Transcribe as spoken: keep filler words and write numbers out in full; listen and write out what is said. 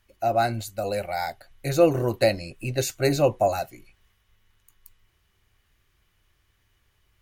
abans de l'R H és el ruteni i després el pal·ladi.